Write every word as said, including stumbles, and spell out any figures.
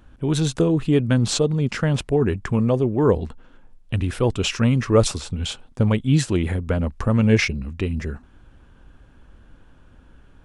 It was as though he had been suddenly transported to another world, and he felt a strange restlessness that might easily have been a premonition of danger.